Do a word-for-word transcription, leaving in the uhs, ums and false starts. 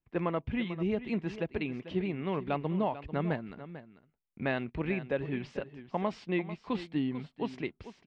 där man av prydlighet inte släpper in kvinnor bland de nakna männen. Men på Riddarhuset har man snygg kostym och slips.